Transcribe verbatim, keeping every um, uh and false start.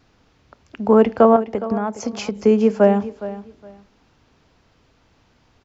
горького пятьдесят четыре в